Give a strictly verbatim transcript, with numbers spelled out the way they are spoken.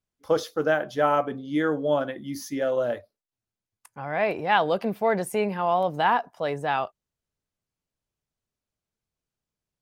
push for that job in year one at U C L A. All right. Yeah. Looking forward to seeing how all of that plays out.